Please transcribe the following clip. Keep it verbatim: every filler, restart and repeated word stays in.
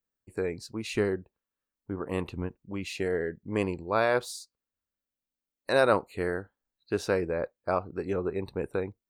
things. We shared, we were intimate. We shared many laughs. And I don't care to say that, uh, that you know, the intimate thing.